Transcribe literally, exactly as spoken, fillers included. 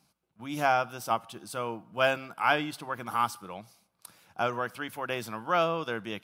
we have this opportunity. So when I used to work in the hospital, I would work three, four days in a row. There would be a